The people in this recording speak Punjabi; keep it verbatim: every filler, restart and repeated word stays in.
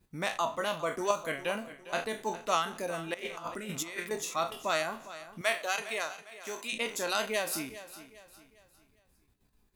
ਮੈਂ ਆਪਣਾ ਬਟੂਆ ਕੱਢਣ ਅਤੇ ਭੁਗਤਾਨ ਕਰਨ ਲਈ ਆਪਣੀ ਜੇਬ ਵਿੱਚ ਹੱਥ ਪਾਇਆ। ਮੈਂ ਡਰ ਗਿਆ ਕਿਉਂਕਿ ਇਹ ਚਲਾ ਗਿਆ ਸੀ।